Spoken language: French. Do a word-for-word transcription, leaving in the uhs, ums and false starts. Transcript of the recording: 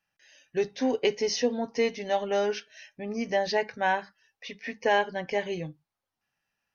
Le tout était surmonté d'une horloge munie d'un jacquemart, puis plus tard d'un carillon.